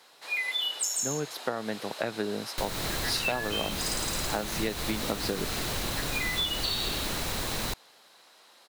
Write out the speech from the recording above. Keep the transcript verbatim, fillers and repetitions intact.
No experimental evidence of sphalerons has yet been observed.